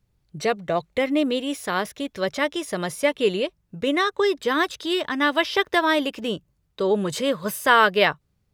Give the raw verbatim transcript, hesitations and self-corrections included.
जब डॉक्टर ने मेरी सास की त्वचा की समस्या के लिए बिना कोई जाँच किए अनावश्यक दवाएँ लिख दीं तो मुझे गुस्सा आ गया।